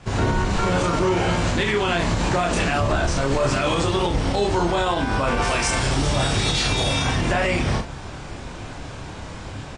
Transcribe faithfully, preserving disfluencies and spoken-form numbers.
Maybe when I got to L S, I was I was a little overwhelmed by the place. A little out of control. That ain't